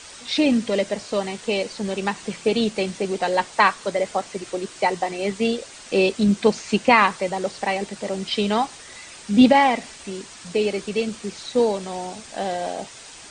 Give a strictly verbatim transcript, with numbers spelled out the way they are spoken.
cento le persone che sono rimaste ferite in seguito all'attacco delle forze di polizia albanesi e intossicate dallo spray al peperoncino. Diversi dei residenti sono eh,